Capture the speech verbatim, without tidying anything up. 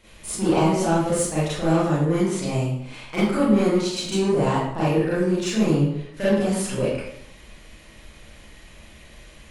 be at his office by twelve on Wednesday, and could manage to do that by an early train from Guestwick.